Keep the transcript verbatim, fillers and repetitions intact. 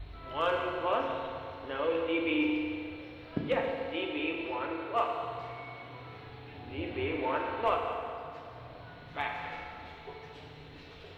one plus? No, D B. Yes, D B one plus. D B one plus. Back.